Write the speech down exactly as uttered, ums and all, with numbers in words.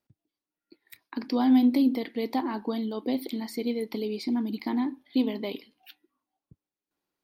Actualmente interpreta a Gwen Lopez en la serie de televisión americana "Riverdale".